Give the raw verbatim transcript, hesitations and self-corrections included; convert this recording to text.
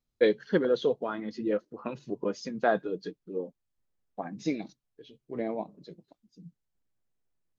对，特别的受欢迎，而且也符很符合现在的这个环境啊，就是互联网的这个环境。